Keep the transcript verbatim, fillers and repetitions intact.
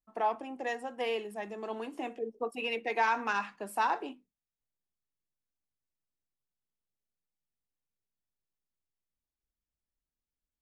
própria empresa deles. Aí demorou muito tempo para eles conseguirem pegar a marca, sabe?